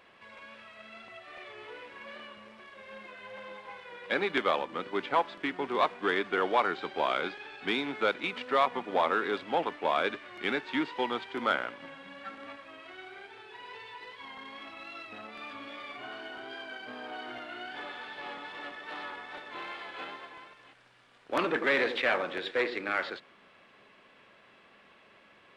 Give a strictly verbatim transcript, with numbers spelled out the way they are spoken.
Any development which helps people to upgrade their water supplies means that each drop of water is multiplied in its usefulness to man. One of the greatest challenges facing our society